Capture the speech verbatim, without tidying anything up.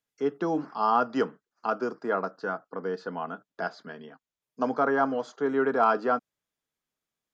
ഏറ്റവും ആദ്യം അതിർത്തി അടച്ച പ്രദേശമാണ് ടാസ്മാനിയ. നമുക്കറിയാം, ഓസ്ട്രേലിയയുടെ രാജ്യാന്തര